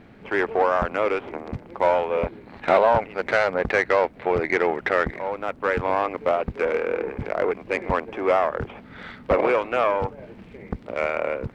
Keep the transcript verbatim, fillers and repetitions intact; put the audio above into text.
three or four hour notice and call the... How long from the time they take off before they get over target? Oh, not very long, about, uh, I wouldn't think more than two hours. But we'll know uh,